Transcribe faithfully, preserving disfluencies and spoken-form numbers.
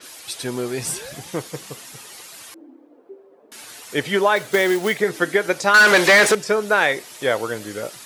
There's two movies. If you like, baby, we can forget the time and dance until night. Yeah, we're gonna do that.